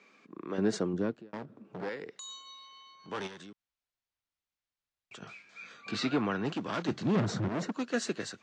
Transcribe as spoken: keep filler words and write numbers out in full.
मैंने समझा कि आप गए। बड़ी अजीब, किसी के मरने की बात इतनी आसानी से कोई कैसे कह सकता।